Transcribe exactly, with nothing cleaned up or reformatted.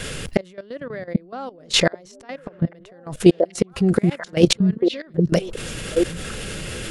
As your literary well-wisher, I stifle my maternal feelings and congratulate you unreservedly.